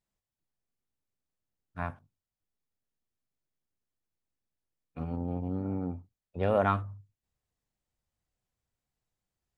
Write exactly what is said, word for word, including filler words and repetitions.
ครับอืมเยอะเนาะ